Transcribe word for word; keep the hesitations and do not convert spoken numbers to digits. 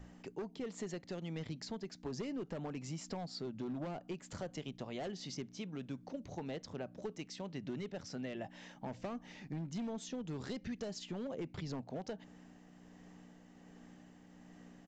auxquelles ces acteurs numériques sont exposés, notamment l'existence de lois extraterritoriales susceptibles de compromettre la protection des données personnelles. Enfin, une dimension de réputation est prise en compte.